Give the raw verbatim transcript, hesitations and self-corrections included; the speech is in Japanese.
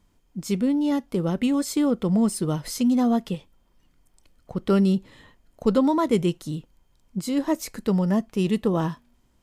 自分にあって詫びをしようと申すは不思議なわけ。ことに子供まででき、十八九ともなっているとは、